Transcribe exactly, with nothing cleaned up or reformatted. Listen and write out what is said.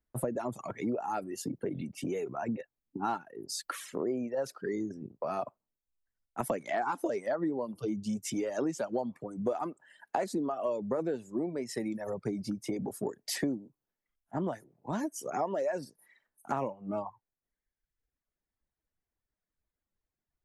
stuff like that. I'm talking, okay, you obviously play G T A, but I guess nah, it's crazy. That's crazy. Wow. I feel like I feel like everyone played G T A at least at one point. But I'm actually my uh, brother's roommate said he never played G T A before too. I'm like, what? I'm like, that's I don't know.